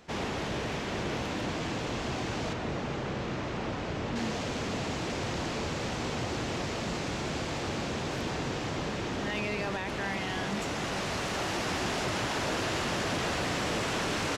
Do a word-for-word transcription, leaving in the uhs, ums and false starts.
And I gotta go back around.